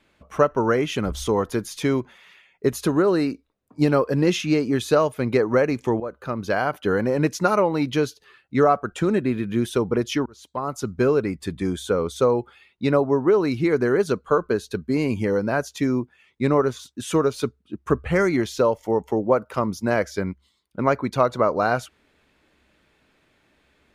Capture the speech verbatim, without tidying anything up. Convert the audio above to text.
preparation of sorts. It's to, it's to really, you know, initiate yourself and get ready for what comes after. And, and it's not only just your opportunity to do so, but it's your responsibility to do so. So, you know, we're really here. There is a purpose to being here, and that's to, you know, to sort of su- prepare yourself for, for what comes next. And, and like we talked about last